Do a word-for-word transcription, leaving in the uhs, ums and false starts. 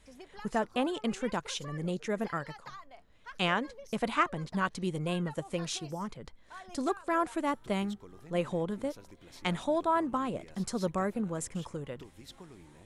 without any introduction in the nature of an article. And, if it happened not to be the name of the thing she wanted, to look round for that thing, lay hold of it, and hold on by it until the bargain was concluded.